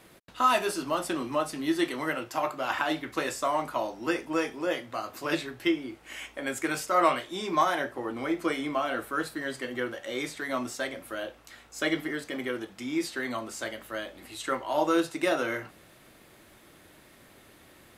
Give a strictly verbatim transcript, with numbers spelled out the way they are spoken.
Hi, this is Munson with Munson Music, and we're going to talk about how you could play a song called Lick, Lick, Lick by Pleasure P. And it's going to start on an E minor chord. And the way you play E minor, first finger is going to go to the A string on the second fret. Second finger is going to go to the D string on the second fret. And if you strum all those together,